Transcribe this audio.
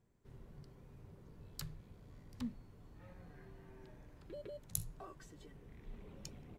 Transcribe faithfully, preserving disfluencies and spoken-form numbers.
Oxygen.